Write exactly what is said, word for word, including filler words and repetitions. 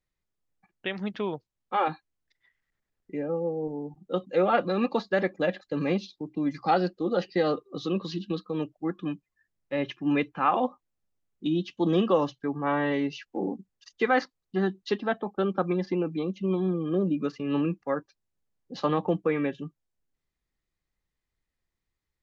Tem muito. Ah, eu, eu, eu, eu me considero eclético também, escuto de quase tudo. Acho que a- os únicos ritmos que eu não curto é, tipo, metal e, tipo, nem gospel. Mas, tipo, se tiver, se eu tiver tocando também, assim, no ambiente, não, não ligo, assim, não me importa. Eu só não acompanho mesmo.